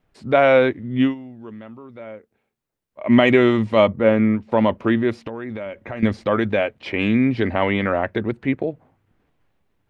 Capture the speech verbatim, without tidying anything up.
that you remember that might have uh, been from a previous story that kind of started that change in how he interacted with people?